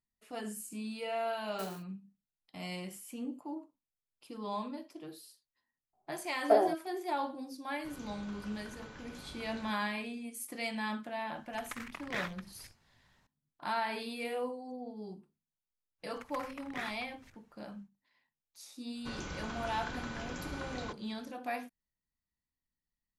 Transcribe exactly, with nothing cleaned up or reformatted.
Fazia é, cinco quilômetros. Assim, às vezes eu fazia alguns mais longos, mas eu curtia mais treinar para para cinco quilômetros. Aí eu, eu corri uma época que eu morava em outro, em outra parte.